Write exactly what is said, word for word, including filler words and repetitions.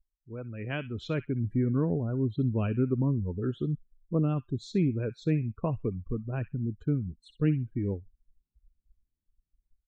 When they had the second funeral, I was invited, among others, and went out to see that same coffin put back in the tomb at Springfield.